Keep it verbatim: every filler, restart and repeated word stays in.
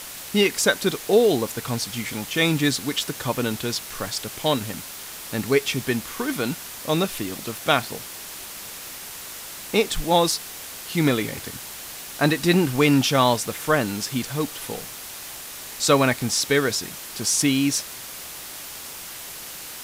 He accepted all of the constitutional changes which the Covenanters pressed upon him, and which had been proven on the field of battle. It was humiliating, and it didn't win Charles the friends he'd hoped for. So when a conspiracy to seize